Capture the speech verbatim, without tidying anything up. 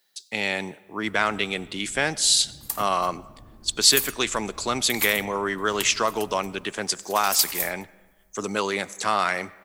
and rebounding in defense, um, specifically from the Clemson game where we really struggled on the defensive glass again for the millionth time.